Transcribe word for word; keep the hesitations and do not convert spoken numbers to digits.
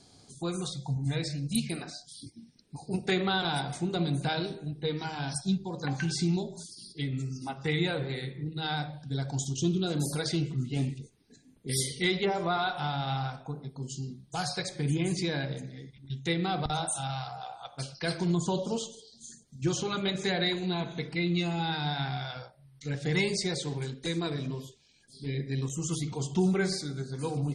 pueblos y comunidades indígenas. Un tema fundamental, un tema importantísimo en materia de, una, de la construcción de una democracia incluyente. Eh, ella va a, con, con su vasta experiencia en el tema, va a, a platicar con nosotros. Yo solamente haré una pequeña referencia sobre el tema de los, de, de los usos y costumbres, desde luego muy